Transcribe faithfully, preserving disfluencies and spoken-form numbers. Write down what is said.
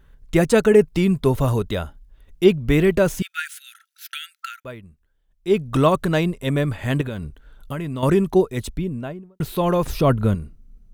त्याच्याकडे तीन तोफा होत्या, एक बेरेटा सी चार स्टॉर्म कार्बाइन, एक ग्लॉक नऊ एम एम हँडगन आणि नॉरिनको एचपी नऊ सॉड ऑफ शॉटगन.